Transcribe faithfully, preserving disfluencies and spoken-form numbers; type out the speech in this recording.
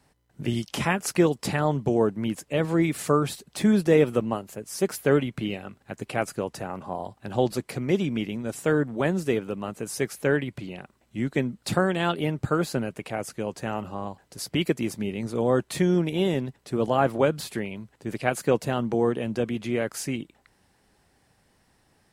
The Catskill Town Board meets every first Tuesday of the month at six thirty p.m. at the Catskill Town Hall and holds a committee meeting the third Wednesday of the month at six thirty p.m. You can turn out in person at the Catskill Town Hall to speak at these meetings or tune in to a live web stream through the Catskill Town Board and W G X C.